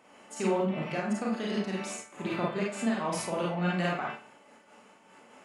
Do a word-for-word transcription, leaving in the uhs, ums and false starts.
und ganz konkrete Tipps für die komplexen Herausforderungen der Bank.